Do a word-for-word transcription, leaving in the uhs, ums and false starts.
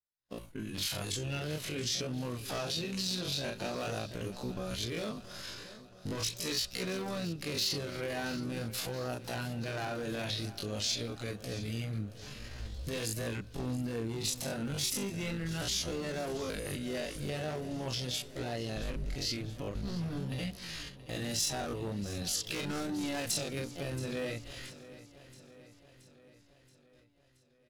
Fas una reflexió molt fàcil i s'acaba la preocupació. Vostès creuen que si realment fora tan grave la situació que tenim des del punt de vista, no estirien una sollera i ara mos esplayarem, que és important, eh? en aquests arguments, que no n'hi hagi que prendre